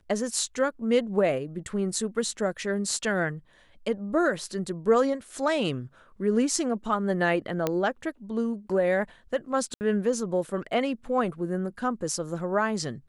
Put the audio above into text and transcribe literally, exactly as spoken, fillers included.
As it struck midway between superstructure and stern, it burst into brilliant flame, releasing upon the night an electric blue glare that must have been visible from any point within the compass of the horizon.